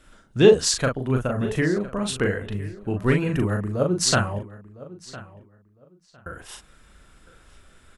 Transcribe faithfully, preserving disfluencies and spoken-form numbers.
This, coupled with our material prosperity, will bring into our beloved sound earth.